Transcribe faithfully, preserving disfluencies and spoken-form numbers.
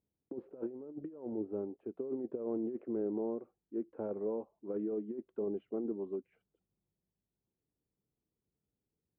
مستقیما بیاموزند چطور میتوان یک معمار، یک طراح و یا یک دانشمند بزرگ شد.